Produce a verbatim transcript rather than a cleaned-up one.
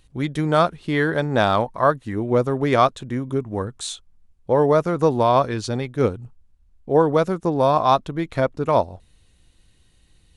We do not here and now argue whether we ought to do good works, or whether the law is any good, or whether the law ought to be kept at all.